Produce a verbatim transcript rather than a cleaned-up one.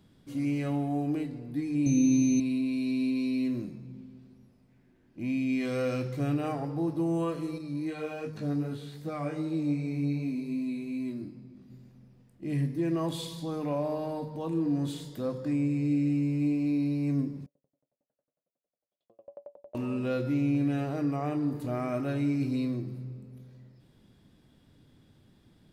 يوم الدين إياك نعبد وإياك نستعين اهدنا الصراط المستقيم الذين أنعمت عليهم